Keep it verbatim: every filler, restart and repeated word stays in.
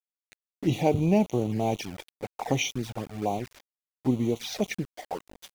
He had never imagined that questions about life would be of such importance